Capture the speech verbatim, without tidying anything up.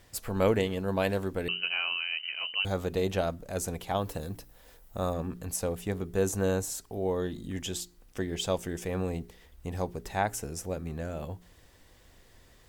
is promoting and remind everybody you have a day job as an accountant. Um, and so if you have a business or you're just for yourself or your family need help with taxes, let me know.